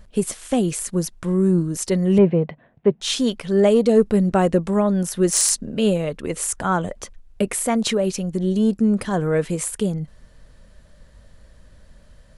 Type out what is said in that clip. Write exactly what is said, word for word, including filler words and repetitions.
His face was bruised and livid. The cheek laid open by the bronze was smeared with scarlet, accentuating the leaden color of his skin.